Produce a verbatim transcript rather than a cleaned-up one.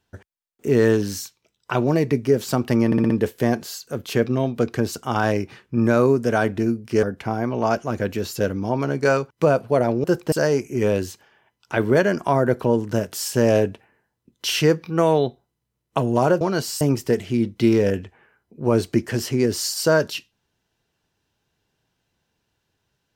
is I wanted to give something in, in defense of Chibnall because I know that I do give her time a lot, like I just said a moment ago. But what I want to say is I read an article that said Chibnall, a lot of one of the things that he did was because he is such